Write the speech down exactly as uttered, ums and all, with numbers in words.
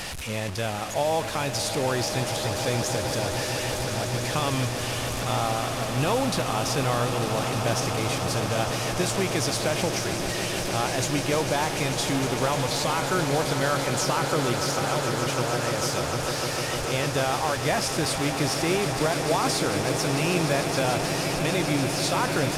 and uh, all kinds of stories and interesting things that uh, become uh, known to us in our little uh, investigations. And uh, this week is a special treat uh, as we go back into the realm of soccer, North American Soccer League style, the original N A S L. And uh, our guest this week is Dave Brett Wasser. That's a name that uh, many of you soccer